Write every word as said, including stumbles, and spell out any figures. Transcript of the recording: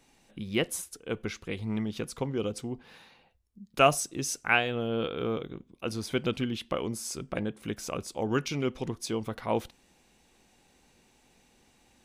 jetzt äh, besprechen, nämlich jetzt kommen wir dazu. Das ist eine, äh, also es wird natürlich bei uns bei Netflix als Original-Produktion verkauft.